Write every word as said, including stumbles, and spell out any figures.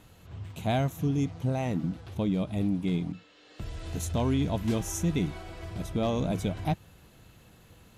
Carefully plan for your endgame, the story of your city, as well as your